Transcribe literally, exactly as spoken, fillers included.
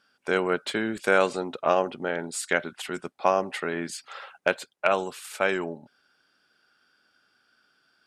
There were two thousand armed men scattered through the palm trees at Al-Fayoum.